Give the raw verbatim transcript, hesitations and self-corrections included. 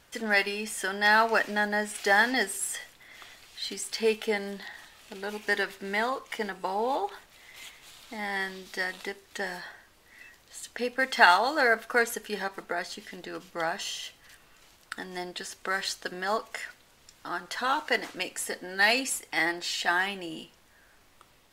And ready. So now what Nana's done is she's taken a little bit of milk in a bowl and uh, dipped a, just a paper towel, or of course if you have a brush you can do a brush, and then just brush the milk on top and it makes it nice and shiny.